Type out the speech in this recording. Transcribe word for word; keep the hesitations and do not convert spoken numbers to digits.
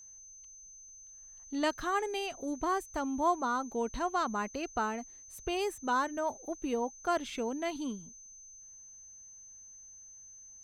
લખાણને ઊભા સ્તંભોમાં ગોઠવવા માટે પણ સ્પેસબારનો ઉપયોગ કરશો નહીં.